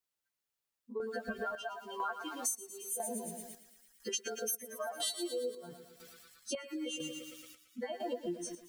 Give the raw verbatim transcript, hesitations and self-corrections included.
Будто продолжал внимательно следить за ним. Ты что-то скрываешь, Кирилла? Я вижу. Дай мне пить.